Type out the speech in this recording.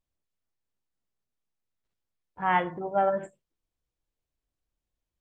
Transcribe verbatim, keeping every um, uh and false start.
फालतू का बस।